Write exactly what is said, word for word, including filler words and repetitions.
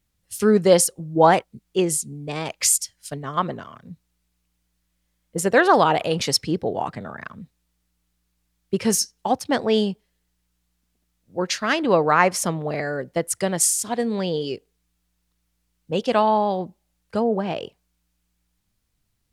through this what is next phenomenon is that there's a lot of anxious people walking around, because ultimately we're trying to arrive somewhere that's going to suddenly make it all go away.